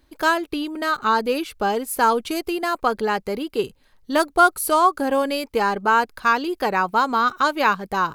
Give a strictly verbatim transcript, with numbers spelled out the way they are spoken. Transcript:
તત્કાલ ટીમના આદેશ પર સાવચેતીના પગલા તરીકે લગભગ સો ઘરોને ત્યારબાદ ખાલી કરાવવામાં આવ્યા હતા.